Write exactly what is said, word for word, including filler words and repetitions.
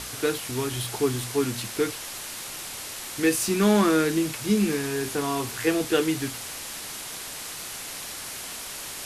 place, tu vois, je scroll, je scroll le TikTok. Mais sinon, euh, LinkedIn, euh, ça m'a vraiment permis de